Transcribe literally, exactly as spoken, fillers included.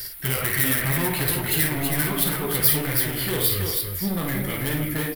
De la pequeña parroquia surgieron numerosas vocaciones religiosas, fundamentalmente